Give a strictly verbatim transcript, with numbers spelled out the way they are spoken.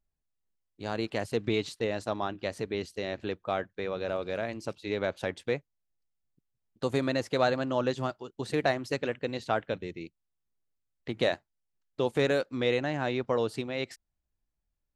यार ये कैसे बेचते हैं सामान, कैसे बेचते हैं फ्लिपकार्ट पे वगैरह वगैरह, इन सब चीज़ें वेबसाइट्स पे। तो फिर मैंने इसके बारे में नॉलेज उसी टाइम से कलेक्ट करनी स्टार्ट कर दी थी। ठीक है। तो फिर मेरे ना यहाँ ये पड़ोसी में एक